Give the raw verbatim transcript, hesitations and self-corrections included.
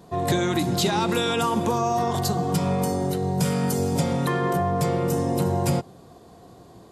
Que les câbles l'emportent.